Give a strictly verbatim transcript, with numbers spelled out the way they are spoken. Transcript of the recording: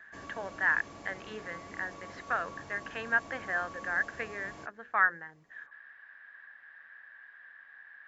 told that, and even as they spoke, there came up the hill the dark figures of the farm men,